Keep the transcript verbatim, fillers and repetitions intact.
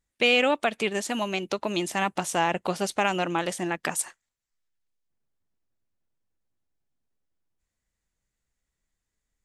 pero a partir de ese momento comienzan a pasar cosas paranormales en la casa.